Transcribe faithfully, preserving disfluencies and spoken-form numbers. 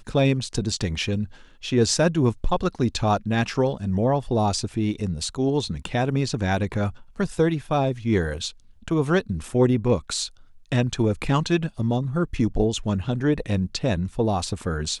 claims to distinction, she is said to have publicly taught natural and moral philosophy in the schools and academies of Attica for thirty-five years, to have written forty books, and to have counted among her pupils one hundred ten philosophers.